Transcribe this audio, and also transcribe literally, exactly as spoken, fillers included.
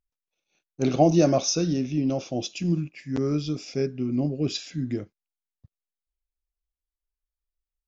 Elle grandit à Marseille et vit une enfance tumultueuse fait de nombreuses fugues.